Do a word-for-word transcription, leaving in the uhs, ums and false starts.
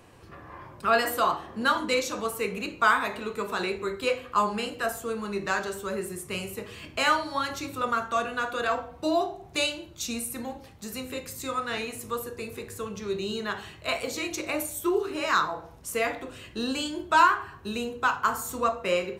Olha só, não deixa você gripar, aquilo que eu falei, porque aumenta a sua imunidade, a sua resistência. É um anti-inflamatório natural potentíssimo, desinfecciona aí se você tem infecção de urina. É, gente, é surreal, certo? Limpa, limpa a sua pele.